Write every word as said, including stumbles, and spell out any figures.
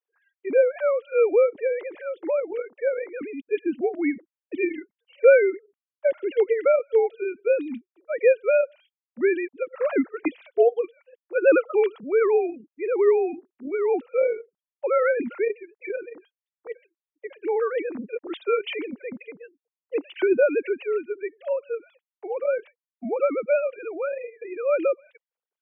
You know, how's her work going and how's my work going? I mean, this is what we do. So, if we're talking about sources, then I guess that's really the primary source. And then, of course, we're all, you know, we're all, we're also on our own creative journeys, exploring and researching and thinking. And it's true that literature is a big part of what, I've, what I'm about in a way. You know, I love